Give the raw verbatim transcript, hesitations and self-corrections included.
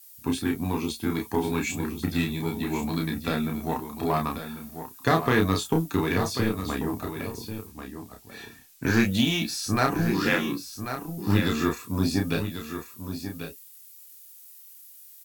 после множественных полуночных бдений над его монументальным ворк-планом, капая на стол, ковырялся в моем аквариуме. «Жди снаружи», выдержав назидать.